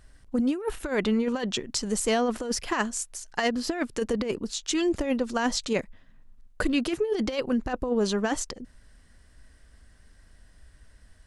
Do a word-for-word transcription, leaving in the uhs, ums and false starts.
When you referred in your ledger to the sale of those casts, I observed that the date was June third of last year. Could you give me the date when Beppo was arrested?"